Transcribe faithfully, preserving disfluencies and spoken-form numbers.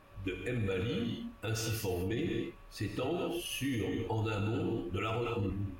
de Mbali, ainsi formé, s'étend sur en amont de la retenue.